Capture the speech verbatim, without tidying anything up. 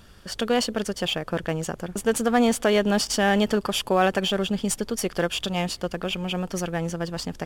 z czego ja się bardzo cieszę jako organizator. Zdecydowanie jest to jedność nie tylko szkół, ale także różnych instytucji, które przyczyniają się do tego, że możemy to zorganizować właśnie w taki